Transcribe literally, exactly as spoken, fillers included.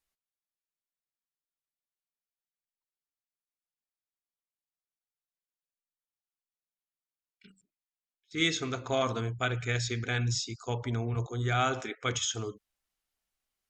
Sì, sono d'accordo, mi pare che se i brand si copino uno con gli altri, poi ci sono